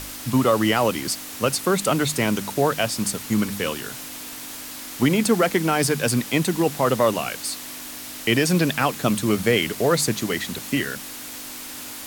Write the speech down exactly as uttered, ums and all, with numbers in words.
Buddha realities, let's first understand the core essence of human failure. We need to recognize it as an integral part of our lives. It isn't an outcome to evade or a situation to fear.